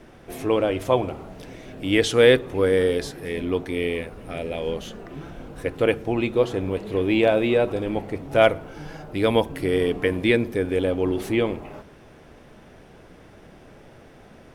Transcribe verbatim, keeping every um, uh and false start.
Flora y fauna. Y eso es pues eh, lo que a los gestores públicos en nuestro día a día tenemos que estar, digamos que pendientes de la evolución